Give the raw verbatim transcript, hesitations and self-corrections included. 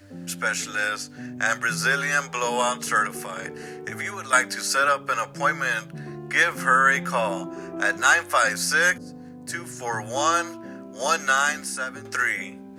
specialist and Brazilian blowout certified. If you would like to set up an appointment, give her a call at nine five six, two four one, one nine seven three.